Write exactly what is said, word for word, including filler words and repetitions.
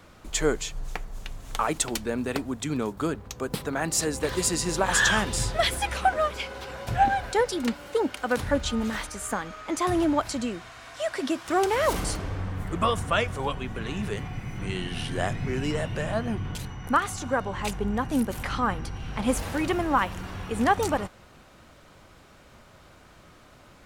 church. I told them that it would do no good, but the man says that this is his last chance. Master Conrad! Don't even think of approaching the Master's son and telling him what to do. You could get thrown out. We both fight for what we believe in. Is that really that bad? Master Grubble has been nothing but kind, and his freedom in life is nothing but a